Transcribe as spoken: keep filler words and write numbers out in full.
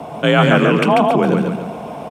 I had a little talk with him.